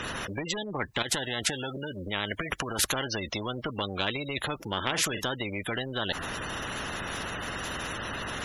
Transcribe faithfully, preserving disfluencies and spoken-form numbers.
Vision भट्टाचार्याचे लग्न ज्ञानपीठ पुरस्कार जैतिवंत बंगाली लेखक महाश्वेता देवीकडेन जाले।